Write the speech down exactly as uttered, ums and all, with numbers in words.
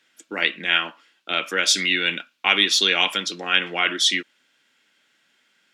right now uh, for S M U, and obviously offensive line and wide receiver.